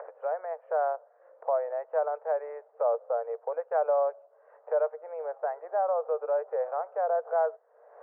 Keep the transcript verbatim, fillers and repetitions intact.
مترهای مهرشهر، پایینک کلانتری، ساسانی، پل کلاک، ترافیک نیمه سنگی در آزادراه تهران کرج غزنی